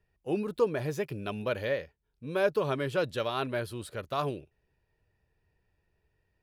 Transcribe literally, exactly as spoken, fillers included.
عمر تو محض ایک نمبر ہے۔ میں تو ہمیشہ جوان محسوس کرتا ہوں۔